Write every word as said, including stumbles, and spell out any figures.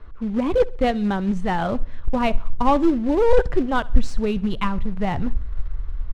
Who read them, ma'amselle? Why, all the world could not persuade me out of them.